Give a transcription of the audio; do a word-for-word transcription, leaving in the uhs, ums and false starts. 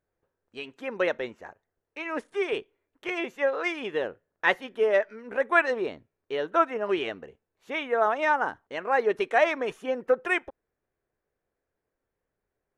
¿Y en quién voy a pensar? En usted, que es el líder. Así que recuerde bien, el dos de noviembre, seis de la mañana, en Radio T K M ciento tres.